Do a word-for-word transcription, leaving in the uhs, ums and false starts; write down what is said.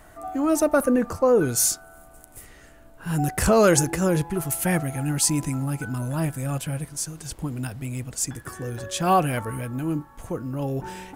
And what's up about the new clothes? And the colors, the colors, beautiful fabric. I've never seen anything like it in my life. They all try to conceal disappointment not being able to see the clothes. A child, however, who had no important role